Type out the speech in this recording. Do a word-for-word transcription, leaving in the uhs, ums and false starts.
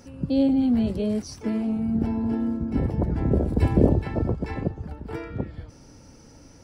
Yeni mi geçtim?